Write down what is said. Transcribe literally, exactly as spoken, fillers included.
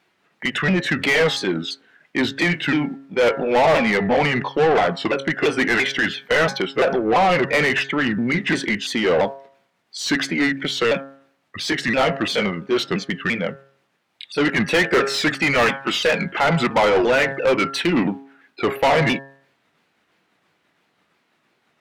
between the two gases is due to that line, the ammonium chloride. So that's because the N H three is faster. So that line of N H three reaches H C l sixty-eight percent or sixty-nine percent of the distance between them. So we can take that sixty-nine percent and times it by the length of the tube to find the